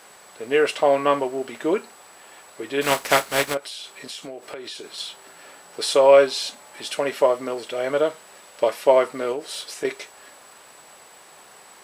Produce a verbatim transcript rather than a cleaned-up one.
The nearest hole number will be good. We do not cut magnets in small pieces. The size is twenty-five mils diameter by five mils thick